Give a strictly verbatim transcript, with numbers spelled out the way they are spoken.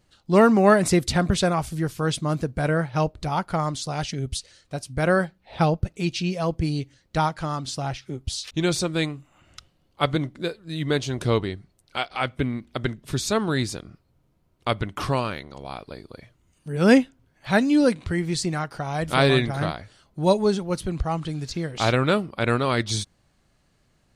Learn more and save ten percent off of your first month at betterhelp.com slash oops. That's betterhelp, H E L P dot com slash oops. You know something? I've been, you mentioned Kobe. I, I've been, I've been, for some reason, I've been crying a lot lately. Really? Hadn't you like previously not cried for I a long didn't time? cry. What was, what's been prompting the tears? I don't know. I don't know. I just,